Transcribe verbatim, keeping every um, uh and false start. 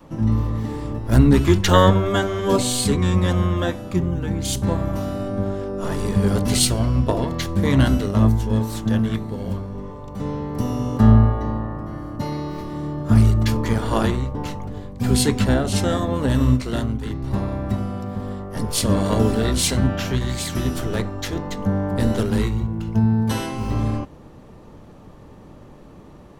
And the guitar man was singing in McKinley's bar. I heard the song about pain and love of Danny Boy. I took a hike to the castle in Glenby Park and saw how the centuries reflected in the lake.